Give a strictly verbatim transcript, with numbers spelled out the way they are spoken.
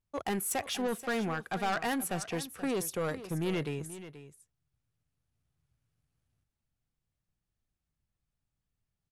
and sexual framework of our ancestors' prehistoric communities.